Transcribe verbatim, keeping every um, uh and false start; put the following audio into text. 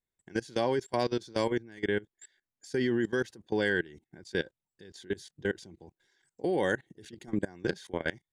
And this is always positive, this is always negative. So you reverse the polarity. That's it. It's, it's dirt simple. Or if you come down this way,